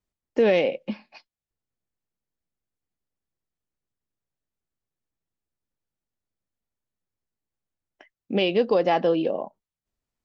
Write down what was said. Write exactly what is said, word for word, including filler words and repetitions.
对，每个国家都有。